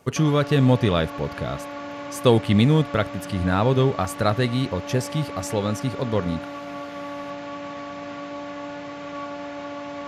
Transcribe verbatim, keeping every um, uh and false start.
Počúvate Motilife podcast. Stovky minút praktických návodov a stratégií od českých a slovenských odborníkov.